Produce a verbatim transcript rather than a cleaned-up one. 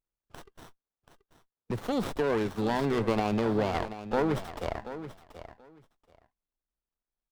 The full story is longer than I know why, or